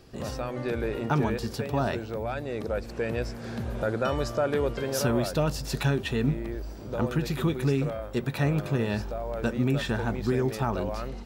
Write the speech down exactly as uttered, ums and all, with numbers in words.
and wanted to play. So we started to coach him, and pretty quickly it became clear that Misha had real talent.